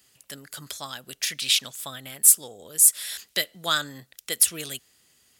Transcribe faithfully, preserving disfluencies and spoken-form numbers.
them comply with traditional finance laws, but one that's really